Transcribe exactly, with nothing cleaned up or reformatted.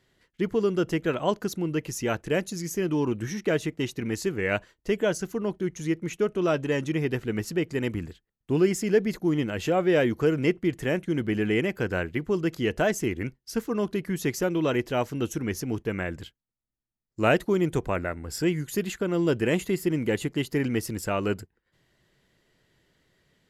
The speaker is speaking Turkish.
Ripple'ın da tekrar alt kısmındaki siyah trend çizgisine doğru düşüş gerçekleştirmesi veya tekrar sıfır nokta üç yüz yetmiş dört dolar direncini hedeflemesi beklenebilir. Dolayısıyla Bitcoin'in aşağı veya yukarı net bir trend yönü belirleyene kadar Ripple'daki yatay seyrin sıfır nokta iki yüz seksen dolar etrafında sürmesi muhtemeldir. Litecoin'in toparlanması yükseliş kanalına direnç testinin gerçekleştirilmesini sağladı.